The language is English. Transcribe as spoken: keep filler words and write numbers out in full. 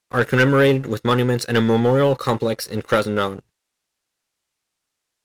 are commemorated with monuments and a memorial complex in Krasnodon.